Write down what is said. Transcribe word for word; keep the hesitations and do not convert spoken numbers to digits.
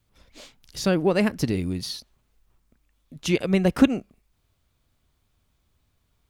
So what they had to do was, I mean, they couldn't